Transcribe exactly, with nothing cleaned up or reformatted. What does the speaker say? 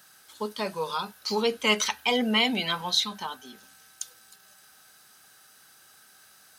Protagoras pourrait être elle-même une invention tardive.